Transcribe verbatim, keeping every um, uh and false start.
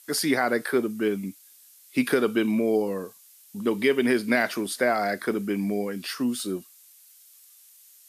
can see how that could have been. He could have been more, you know, given his natural style, it could have been more intrusive